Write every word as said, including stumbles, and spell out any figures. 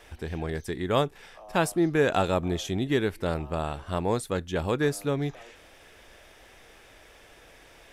حمایت ایران تصمیم به عقب نشینی گرفتند و حماس و جهاد اسلامی